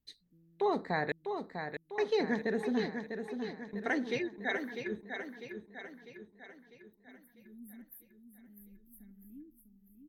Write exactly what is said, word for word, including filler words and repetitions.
Pô, cara, pô, cara, pra que carteira assinada? Carteira assinada? Pra quê, cara? Pra quê, cara? Pra quê, cara? Pra quê, cara? Pra quê, cara?